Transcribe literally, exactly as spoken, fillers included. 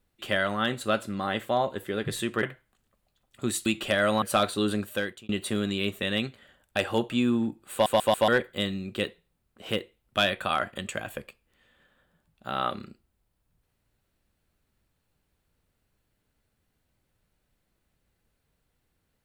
Caroline, so that's my fault. If you're like a super who's Sweet Caroline, Sox losing thirteen to two in the eighth inning, I hope you fall, fall, fall and get hit by a car in traffic. Um,